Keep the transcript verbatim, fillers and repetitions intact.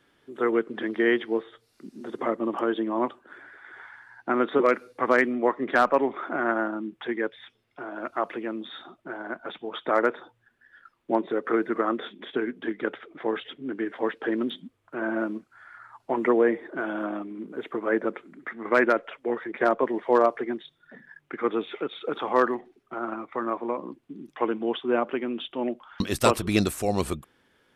they're waiting to engage with the Department of Housing on it. And it's about providing working capital um, to get uh, applicants, uh, I suppose, started once they're approved the grant to, to get first, maybe first payments um, underway. Um, is provide that provide that working capital for applicants, because it's it's, it's a hurdle uh, for an awful lot, probably most of the applicants, Donald. Is that but, to be in the form of a